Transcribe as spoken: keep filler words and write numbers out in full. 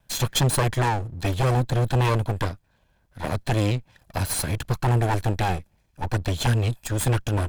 Construction సైట్లో దెయ్యాలు తిరుగుతున్నాయనుకుంటా. రాత్రి ఆ సైట్ పక్క నుండి వెళ్తుంటే ఒక దెయ్యాన్ని చూసినట్టున్నాను.